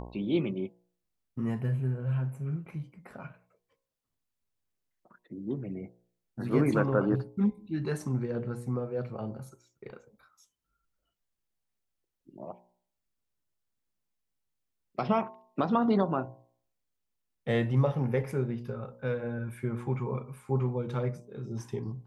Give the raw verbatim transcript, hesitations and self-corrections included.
Die Jemini. Ja, das hat wirklich gekracht. Ach, die Jemini. Das ist wirklich was passiert. Ein Fünftel dessen wert, was sie mal wert waren. Das ist sehr, sehr krass. Ja. Was, ma was machen die nochmal? Äh, die machen Wechselrichter äh, für Foto Photovoltaiksysteme.